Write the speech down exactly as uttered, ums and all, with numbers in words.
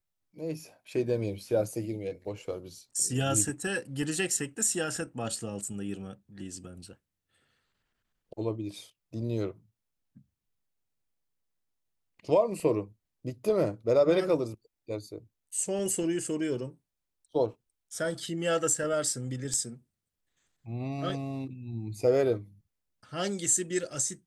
Neyse bir şey demeyelim. Siyasete girmeyelim. Boş ver biz. Değil. Siyasete gireceksek de siyaset başlığı altında girmeliyiz bence. Olabilir. Dinliyorum. Var mı soru? Bitti mi? Berabere Ben kalırız derse. son soruyu soruyorum. Sor. Sen kimya da seversin, bilirsin. Ha- Hmm, severim. Hangisi bir asit